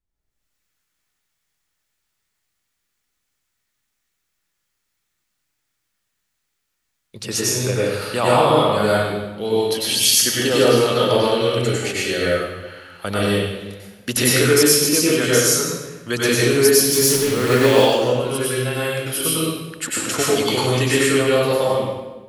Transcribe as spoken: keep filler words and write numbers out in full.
Kesinlikle. Ya ama yani o tür script yazan adamların çok şey ya. Hani bir tekrar esprisi yapacaksın ve tekrar esprisini böyle bir ağlamanın üzerinden yapıyorsun. Çok, çok ikonik bir şey falan.